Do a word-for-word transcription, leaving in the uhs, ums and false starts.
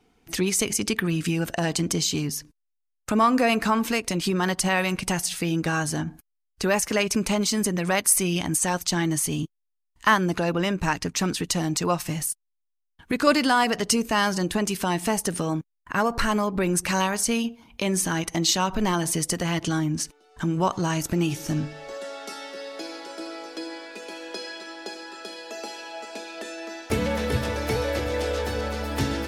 three sixty degree view of urgent issues. From ongoing conflict and humanitarian catastrophe in Gaza, to escalating tensions in the Red Sea and South China Sea, and the global impact of Trump's return to office. Recorded live at the two thousand twenty-five festival, our panel brings clarity, insight, and sharp analysis to the headlines and what lies beneath them.